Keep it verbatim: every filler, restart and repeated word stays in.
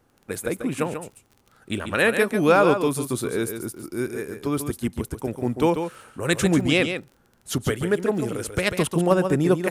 está Chris Jones. Y la manera que han jugado todos estos, este, este, este, todo este equipo, este conjunto, lo han hecho muy bien. Su perímetro, mis respetos, cómo ha detenido